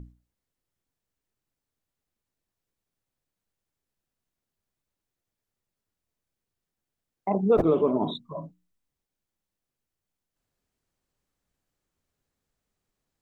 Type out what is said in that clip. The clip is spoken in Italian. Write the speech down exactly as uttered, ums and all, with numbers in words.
Eh, io lo conosco.